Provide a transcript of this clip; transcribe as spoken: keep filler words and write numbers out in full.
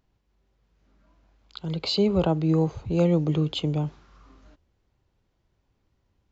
алексей воробьев я люблю тебя